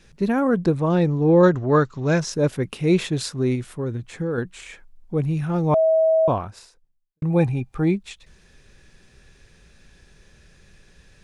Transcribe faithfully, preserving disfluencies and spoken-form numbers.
Did our divine Lord work less efficaciously for the church when he hung on the cross than when he preached?